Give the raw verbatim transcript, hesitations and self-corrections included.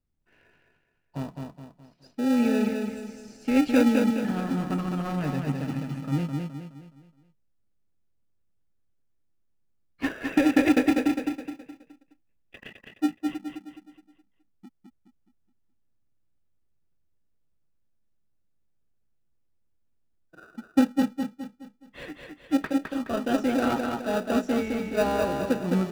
ああああ、そういうシチュエーションになかなかならないだけじゃないですかね。私が、私が、ちょっと